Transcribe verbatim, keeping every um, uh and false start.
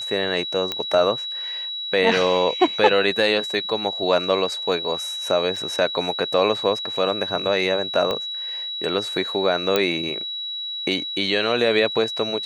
tienen ahí todos botados. Pero, pero ahorita yo estoy como jugando los juegos, ¿sabes? O sea, como que todos los juegos que fueron dejando ahí aventados, yo los fui jugando y, y, y yo no le había puesto mucha